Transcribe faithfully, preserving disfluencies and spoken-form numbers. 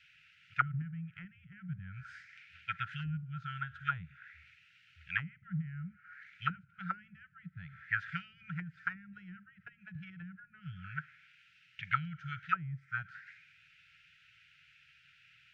without having any evidence that the flood was on its way. And Abraham left behind everything, his home, his family, everything that he had ever known, to go to a place that